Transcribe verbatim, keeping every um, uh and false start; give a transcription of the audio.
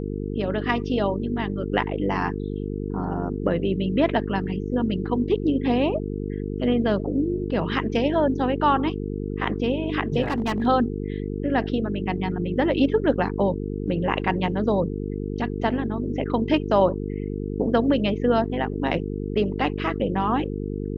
hiểu được hai chiều, nhưng mà ngược lại là uh, bởi vì mình biết được là ngày xưa mình không thích như thế, cho nên giờ cũng kiểu hạn chế hơn so với con ấy, hạn chế hạn chế Dạ. cằn nhằn hơn. Tức là khi mà mình cằn nhằn là mình rất là ý thức được là ồ mình lại cằn nhằn nó rồi, chắc chắn là nó cũng sẽ không thích rồi, cũng giống mình ngày xưa, thế là cũng phải tìm cách khác để nói.